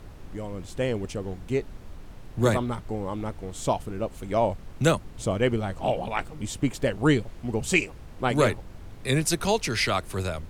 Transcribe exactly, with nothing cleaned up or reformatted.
y'all understand what y'all gonna get. Right. I'm not going. I'm not going to soften it up for y'all. No. So they be like, "Oh, I like him. He speaks that real. I'm gonna go see him." Like, right. You know. And it's a culture shock for them.